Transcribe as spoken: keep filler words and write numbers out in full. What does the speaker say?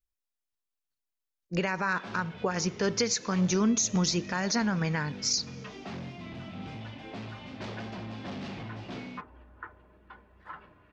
Gravà amb quasi tots els conjunts musicals anomenats.